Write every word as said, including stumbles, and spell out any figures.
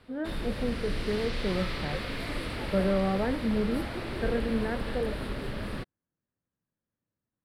És sensació del seu estat, però abans morir que resignat-se a la